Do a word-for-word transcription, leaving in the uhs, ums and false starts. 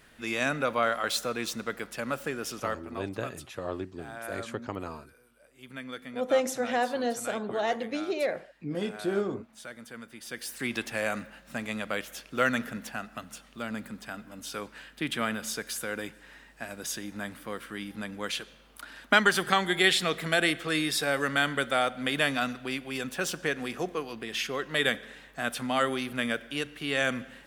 The end of our, our studies in the book of Timothy. This is our um, Linda and Charlie Bloom. Um, thanks for coming on. Evening looking well, at thanks for having so us. I'm glad to be here. Me too. Um, Second Timothy six, three to ten, thinking about learning contentment, learning contentment. So do join us six thirty uh, this evening for, for evening worship. Members of Congregational Committee, please uh, remember that meeting, and we, we anticipate and we hope it will be a short meeting uh, tomorrow evening at eight p.m.